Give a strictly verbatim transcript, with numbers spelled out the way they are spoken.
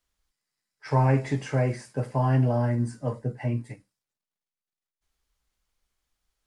Try to trace the fine lines of the painting.